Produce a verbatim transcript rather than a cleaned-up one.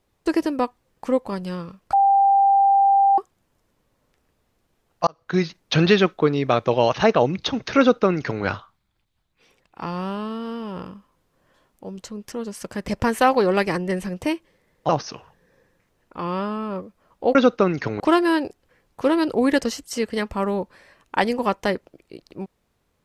어떻게든 막 그럴 거 아니야. 막 그 전제 조건이 막 너가 사이가 엄청 틀어졌던 경우야. 아, 엄청 틀어졌어. 그냥 대판 싸우고 연락이 안 된 상태? 싸웠어. 아, 어, 틀어졌던 경우. 그러면, 그러면 오히려 더 쉽지. 그냥 바로 아닌 것 같다.